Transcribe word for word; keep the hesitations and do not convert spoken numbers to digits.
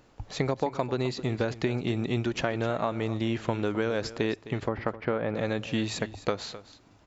Singapore companies investing in Indochina are mainly from the real estate, infrastructure and energy sectors.